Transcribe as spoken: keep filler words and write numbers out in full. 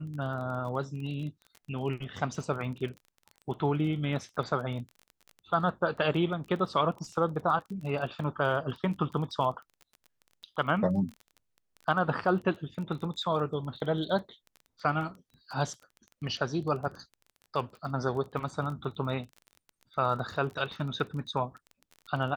وزني نقول خمسة وسبعين كيلو وطولي مية وستة وسبعين. فانا تقريبا كده سعرات الثبات بتاعتي هي ألفين وثلاثمية سعر. تمام. تمام. انا دخلت ال ألفين وثلاثمية سعر دول من خلال الاكل، فانا هثبت مش هزيد ولا هتخن. طب انا زودت مثلا ثلاثمية فدخلت ألفين وستمية سعر، انا لا